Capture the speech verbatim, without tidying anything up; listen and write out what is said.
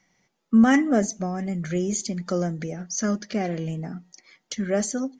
Munn was born and raised in Columbia, South Carolina, to Russell